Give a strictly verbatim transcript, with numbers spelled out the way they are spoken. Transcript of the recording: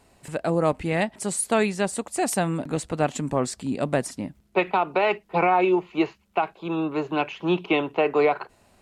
w Europie, co stoi za sukcesem gospodarczym Polski obecnie. P K B krajów jest takim wyznacznikiem tego, jak